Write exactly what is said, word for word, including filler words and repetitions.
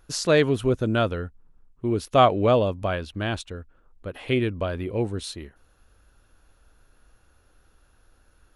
The slave was with another, who was thought well of by his master, but hated by the overseer.